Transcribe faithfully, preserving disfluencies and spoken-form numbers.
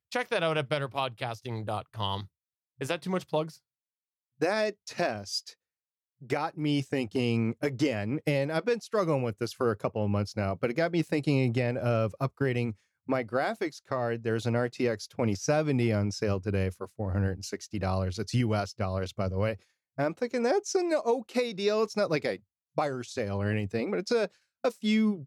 check that out at better podcasting dot com. Is that too much plugs? That test got me thinking again, and I've been struggling with this for a couple of months now, but it got me thinking again of upgrading my graphics card. There's an R T X twenty seventy on sale today for four hundred sixty dollars. It's U S dollars, by the way. And I'm thinking that's an okay deal. It's not like a fire sale or anything, but it's a, a few